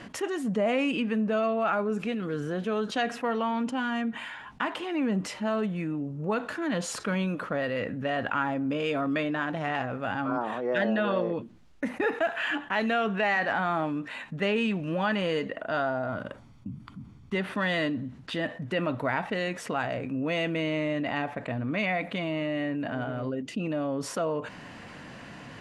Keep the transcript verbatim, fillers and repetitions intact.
To this day, even though I was getting residual checks for a long time, I can't even tell you what kind of screen credit that I may or may not have. Um, Wow, I yeah, right. know, I know that um, they wanted uh, different ge- demographics like women, African American, uh, hmm Latinos. So